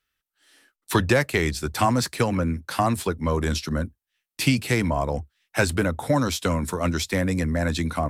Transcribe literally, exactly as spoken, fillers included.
For decades, the Thomas Kilmann conflict mode instrument, T K model, has been a cornerstone for understanding and managing conflict.